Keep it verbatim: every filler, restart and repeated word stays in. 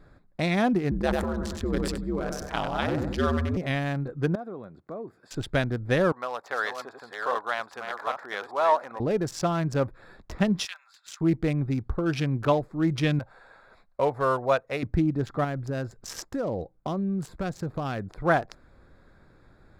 and in deference to its U S allies, Germany and the Netherlands both suspended their military assistance programs in their country as well in the latest signs of tensions sweeping the Persian Gulf region over what A P describes as still unspecified threats.